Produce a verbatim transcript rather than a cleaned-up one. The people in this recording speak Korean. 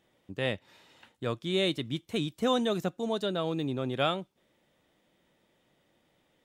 근데 여기에 이제 밑에 이태원역에서 뿜어져 나오는 인원이랑